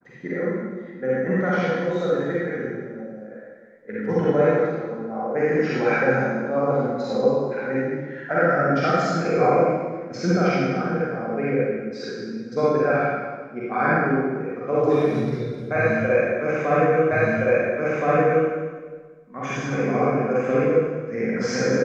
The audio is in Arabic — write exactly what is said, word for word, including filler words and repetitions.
كتير قوي. لان انت عشان توصل لفكره الاوتوبايلوت او العربيه تمشي لوحدها وتعرف المسارات والحاجات دي، انا انا مش عارف اسمها ايه بالعربي، بس انت عشان يبقى عندك عربيه النظام بتاعها يبقى عنده باث باث فايندر باث باث فايندر، ما اعرفش اسمها ايه بالعربي، باث فايندر بس